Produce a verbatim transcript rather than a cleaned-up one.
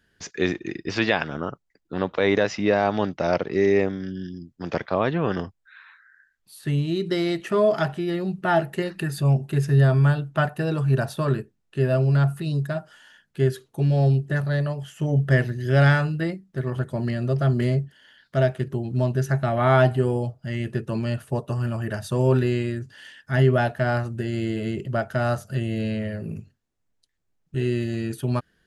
Es- es- eso ya no, ¿no? Uno puede ir así a montar, em, montar caballo o no. Sí, de hecho, aquí hay un parque que son, que se llama el Parque de los Girasoles. Queda una finca que es como un terreno súper grande. Te lo recomiendo también para que tú montes a caballo, eh, te tomes fotos en los girasoles. Hay vacas de vacas eh, eh,